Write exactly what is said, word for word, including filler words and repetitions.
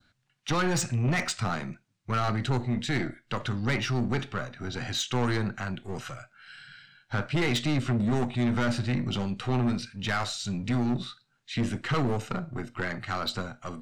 Join us next time when I'll be talking to Doctor Rachel Whitbread, who is a historian and author. Her PhD from York University was on tournaments, jousts and duels. She's the co-author with Graham Callister of